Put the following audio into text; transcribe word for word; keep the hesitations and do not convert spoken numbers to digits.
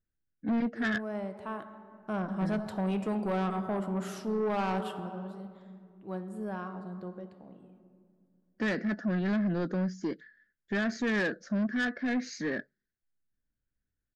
嗯，因他为它，嗯，好像嗯统一中国，然后什么书啊，什么东西，文字啊，好像都被统一。对，他统一了很多东西，主要是从他开始。